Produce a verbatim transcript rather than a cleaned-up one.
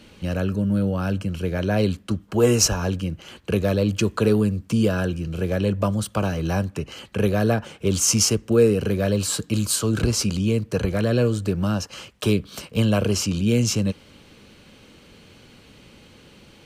algo nuevo a alguien, regala el tú puedes a alguien, regala el yo creo en ti a alguien, regala el vamos para adelante, regala el sí se puede, regala el, el soy resiliente, regálale a los demás que en la resiliencia, en el